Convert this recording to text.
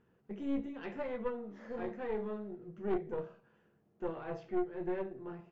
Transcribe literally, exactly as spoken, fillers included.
I keep eating I can't even I can't even break the the ice cream and then my